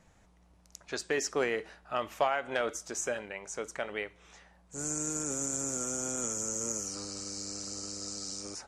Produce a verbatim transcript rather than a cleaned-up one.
just basically um, five notes descending. So it's going to be zzz,